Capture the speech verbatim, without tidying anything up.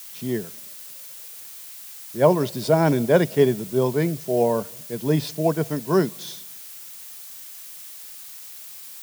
year. The elders designed and dedicated the building for at least four different groups.